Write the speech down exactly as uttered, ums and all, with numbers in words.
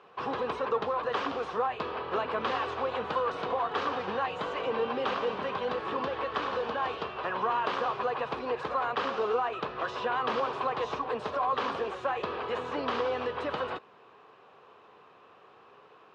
Proving to the world that you was right. Like a match waiting for a spark to ignite. Sitting a minute and thinking if you'll make it through the night. And rise up like a phoenix flying through the light. Or shine once like a shooting star losing sight. You see, man, the difference